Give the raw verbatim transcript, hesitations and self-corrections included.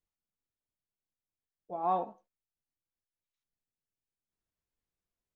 哇哦，